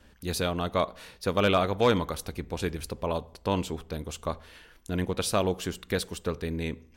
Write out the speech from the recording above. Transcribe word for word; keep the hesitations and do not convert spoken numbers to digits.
Ja se on, aika, se on välillä aika voimakastakin positiivista palautetta ton suhteen, koska no niin kuin tässä aluksi just keskusteltiin, niin